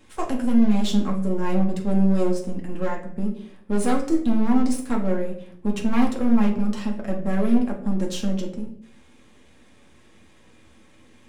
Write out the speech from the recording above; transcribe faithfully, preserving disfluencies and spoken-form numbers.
Full examination of the line between whalestein and rugby resulted in one discovery which might or might not have a bearing upon the tragedy.